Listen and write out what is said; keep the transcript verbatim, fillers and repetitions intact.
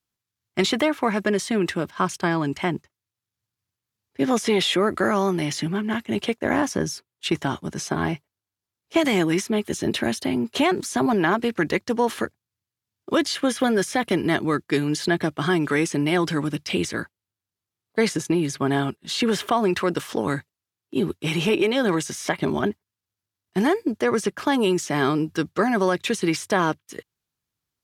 and should therefore have been assumed to have hostile intent. People see a short girl and they assume I'm not going to kick their asses, she thought with a sigh. Can't they at least make this interesting? Can't someone not be predictable for... Which was when the second network goon snuck up behind Grace and nailed her with a taser. Grace's knees went out. She was falling toward the floor. You idiot, you knew there was a second one. And then there was a clanging sound, the burn of electricity stopped,